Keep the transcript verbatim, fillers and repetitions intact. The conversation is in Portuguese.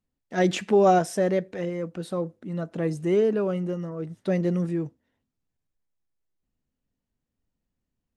Aí, tipo, a série é, é o pessoal indo atrás dele ou ainda não? Tu ainda não viu?